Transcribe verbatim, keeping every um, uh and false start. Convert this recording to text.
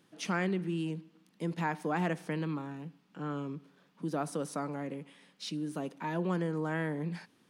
trying to be impactful. I had a friend of mine um, who's also a songwriter. She was like, I want to learn